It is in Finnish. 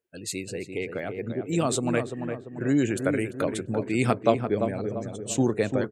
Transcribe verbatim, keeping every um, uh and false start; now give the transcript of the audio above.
Eli siinä se ei keikka jälkeen. Ihan semmoinen ryysyistä rikkaukset. Me oltiin ihan tappiomieltä surkeinta